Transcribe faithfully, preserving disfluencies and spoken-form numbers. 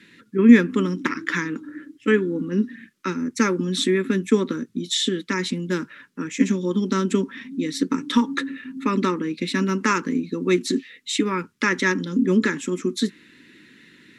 永远不能打开了。所以我们呃在我们十月份做的一次大型的呃宣传活动当中，也是把 talk 放到了一个相当大的一个位置，希望大家能勇敢说出自己